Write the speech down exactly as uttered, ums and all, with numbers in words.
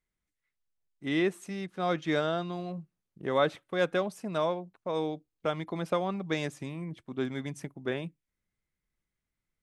Esse final de ano, eu acho que foi até um sinal para mim começar o ano bem, assim, tipo, dois mil e vinte e cinco bem.